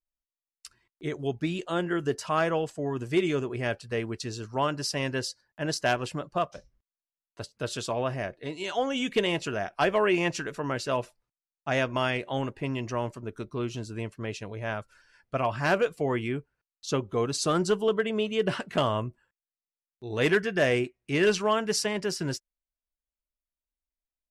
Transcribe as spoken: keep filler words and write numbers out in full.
It will be under the title for the video that we have today, which is Ron DeSantis, an establishment puppet. That's, that's just all I had. And only you can answer that. I've already answered it for myself. I have my own opinion drawn from the conclusions of the information we have. But I'll have it for you. So go to sons of liberty media dot com. Later today, is Ron DeSantis an